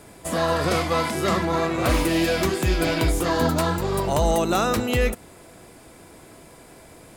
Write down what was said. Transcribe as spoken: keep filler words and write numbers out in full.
صاحب الزمان اگه یه روزی برسه عالم یک